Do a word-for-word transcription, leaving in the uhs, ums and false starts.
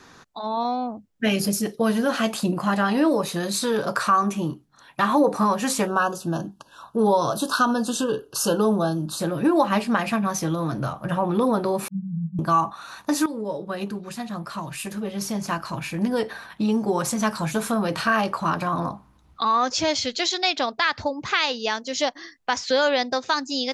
哦，对，其实我觉得还挺夸张，因为我学的是 accounting，然后我朋友是学 management，我就他们就是写论文，写论，因为我还是蛮擅长写论文的，然后我们论文都挺高，但是我唯独不擅长考试，特别是线下考试，那个英国线下考试的氛围太夸张了。哦，确实就是那种大通派一样，就是把所有人都放进一个